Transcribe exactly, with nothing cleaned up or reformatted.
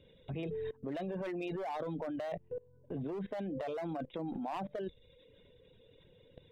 வகையில் விலங்குகள் மீது ஆர்வம் கொண்ட சூசன் டெல்லம் மற்றும் மார்சல்